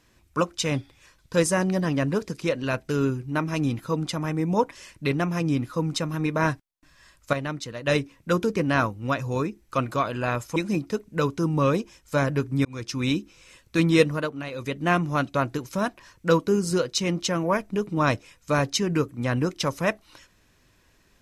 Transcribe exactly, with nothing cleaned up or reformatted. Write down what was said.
blockchain. Thời gian Ngân hàng Nhà nước thực hiện là từ năm hai nghìn không trăm hai mươi mốt đến năm hai nghìn không trăm hai mươi ba. Vài năm trở lại đây, đầu tư tiền ảo, ngoại hối, còn gọi là những hình thức đầu tư mới và được nhiều người chú ý. Tuy nhiên, hoạt động này ở Việt Nam hoàn toàn tự phát, đầu tư dựa trên trang web nước ngoài và chưa được nhà nước cho phép.